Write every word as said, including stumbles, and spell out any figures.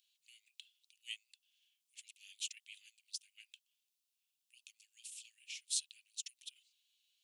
murmured the wind, which was blowing straight behind them as they went, brought them the rough flourish of Sir Daniel's trumpeter.